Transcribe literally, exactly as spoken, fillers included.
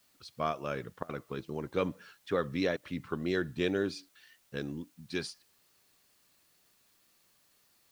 a spotlight, a product placement, want to come to our V I P premier dinners and just